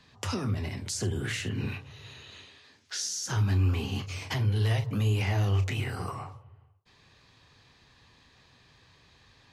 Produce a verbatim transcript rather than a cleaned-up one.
permanent solution. Summon me and let me help you.